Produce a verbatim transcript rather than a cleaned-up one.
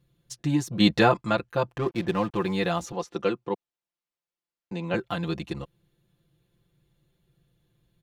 T S beta, mercapto ethanol തുടങ്ങിയ രാസവസ്തുക്കൾ നിങ്ങൾ അനുവദിക്കുന്നു.